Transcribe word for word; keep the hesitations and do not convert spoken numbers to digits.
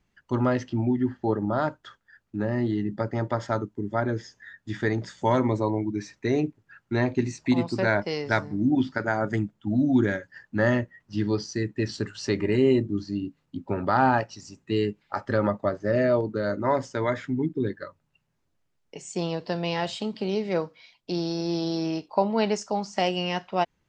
por mais que mude o formato, né, e ele pa- tenha passado por várias diferentes formas ao longo desse tempo, né, aquele Com espírito da, da certeza. busca, da aventura, né, de você ter seus segredos e, e combates e ter a trama com a Zelda. Nossa, eu acho muito legal. Sim, eu também acho incrível. E como eles conseguem atuar.